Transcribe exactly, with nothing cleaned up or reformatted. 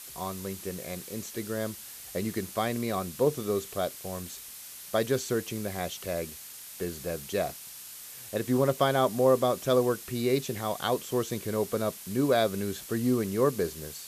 on LinkedIn and Instagram, and you can find me on both of those platforms by just searching the hashtag BizDevJeff. And if you want to find out more about Telework P H and how outsourcing can open up new avenues for you and your business,